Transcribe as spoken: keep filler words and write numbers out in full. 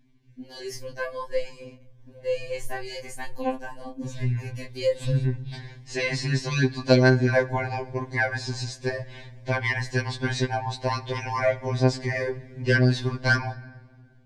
no disfrutamos de, de esta vida que es tan corta, ¿no? No sé qué, qué piensas. Sí, sí, estoy totalmente de acuerdo, porque a veces este, también este, nos presionamos tanto en lograr cosas que ya no disfrutamos.